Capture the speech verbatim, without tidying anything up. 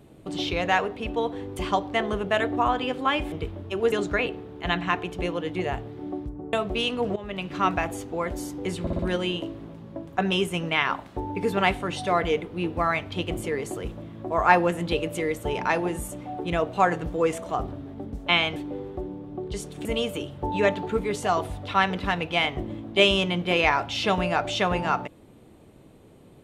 to share that with people to help them live a better quality of life. It was, feels great, and I'm happy to be able to do that. You know, being a woman in combat sports is really amazing now, because when I first started, we weren't taken seriously, or I wasn't taken seriously. I was, you know, part of the boys club, and just wasn't easy. You had to prove yourself time and time again, day in and day out, showing up, showing up.